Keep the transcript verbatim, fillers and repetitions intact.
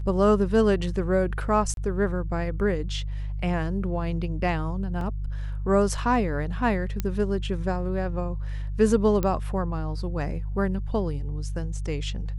Below the village the road crossed the river by a bridge, and, winding down and up, rose higher and higher to the village of Valluevo, visible about four miles away, where Napoleon was then stationed.